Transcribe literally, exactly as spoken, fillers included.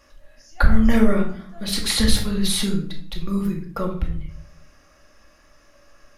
Carnera was successfully sued the movie company.